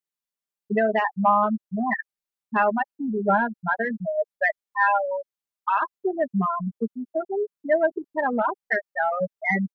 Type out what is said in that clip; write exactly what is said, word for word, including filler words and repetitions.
You know, that mom snap, how much we love motherhood, but how often as moms we can sort of feel like we kind of lost ourselves and